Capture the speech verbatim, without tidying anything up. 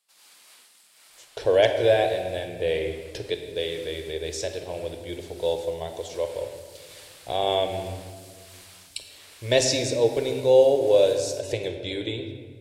correct that, and then they took it, they, they, they, they sent it home with a beautiful goal from Marcos Rojo. Um, Messi's opening goal was a thing of beauty.